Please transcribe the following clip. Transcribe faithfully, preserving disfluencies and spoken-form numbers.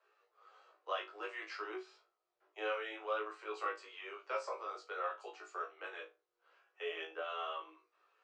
like, live your truth. You know what I mean? Whatever feels right to you. That's something that's been in our culture for a minute. And, um,